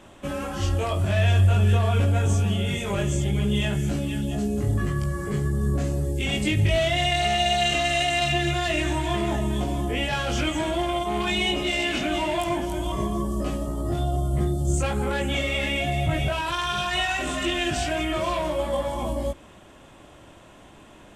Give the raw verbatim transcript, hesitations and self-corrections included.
Что это только снилось мне. И теперь наяву я живу и не живу, сохранить пытаясь тишину.